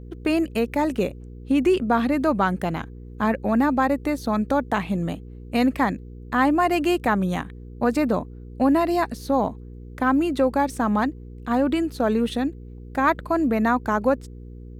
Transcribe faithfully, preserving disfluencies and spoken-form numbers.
PAN ᱮᱠᱟᱞ ᱜᱮ ᱦᱤᱫᱤᱡ ᱵᱟᱦᱨᱮ ᱫᱚ ᱵᱟᱝ ᱠᱟᱱᱟ ᱟᱨ ᱚᱱᱟ ᱵᱟᱨᱮᱛᱮ ᱥᱚᱱᱛᱚᱨ ᱛᱟᱦᱮᱱ ᱢᱮ, ᱮᱱᱠᱷᱟᱱ ᱟᱭᱢᱟ ᱨᱮᱜᱮᱭ ᱠᱟᱹᱢᱤᱭᱟ ᱚᱡᱮ ᱫᱚ ᱚᱱᱟ ᱨᱮᱭᱟᱜ ᱥᱚ ᱠᱟᱹᱢᱤ ᱡᱚᱜᱟᱲ ᱥᱟᱢᱟᱱ, ᱟᱭᱳᱰᱤᱱ ᱥᱚᱞᱤᱭᱩᱥᱚᱱ, ᱠᱟᱴᱷ ᱠᱷᱚᱱ ᱵᱮᱱᱟᱣ ᱠᱟᱜᱚᱡᱽ